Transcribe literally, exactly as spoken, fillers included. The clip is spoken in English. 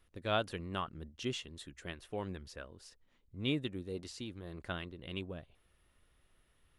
The gods are not magicians who transform themselves, neither do they deceive mankind in any way.